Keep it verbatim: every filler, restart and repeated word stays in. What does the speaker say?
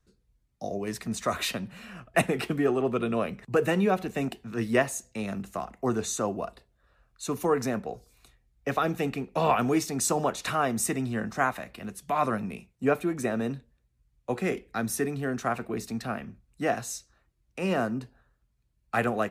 always construction, and it can be a little bit annoying. But then you have to think the yes and thought, or the so what. So for example, if I'm thinking, oh, I'm wasting so much time sitting here in traffic and it's bothering me, you have to examine, okay, I'm sitting here in traffic wasting time. Yes, and I don't like